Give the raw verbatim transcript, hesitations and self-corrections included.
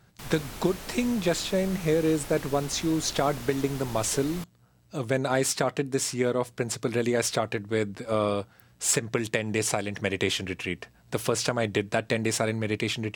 The good thing, Justin, here is that once you start building the muscle, uh, when I started this year of Principle Rally, I started with a simple ten-day silent meditation retreat. The first time I did that ten-day silent meditation retreat,